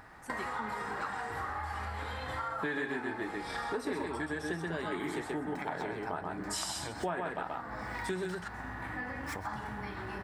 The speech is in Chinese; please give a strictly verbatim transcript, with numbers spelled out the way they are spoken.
自己控制不了。对对对对对对，而且我觉得现在有一些父母还蛮奇怪的吧，就是。